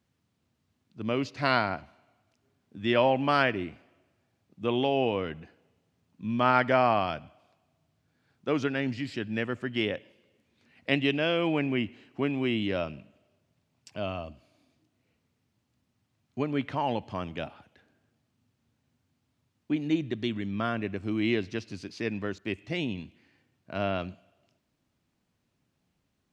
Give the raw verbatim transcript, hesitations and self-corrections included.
the Most High, the Almighty, the Lord, my God. Those are names you should never forget. And you know, when we when we um, uh, when we call upon God, we need to be reminded of who He is, just as it said in verse fifteen. Um,